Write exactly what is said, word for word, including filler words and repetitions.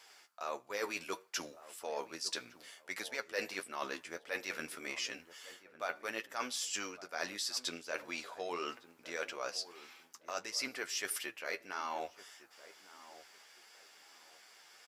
uh, where we look to for wisdom, because we have plenty of knowledge, we have plenty of information, but when it comes to the value systems that we hold dear to us, uh, they seem to have shifted. Right now,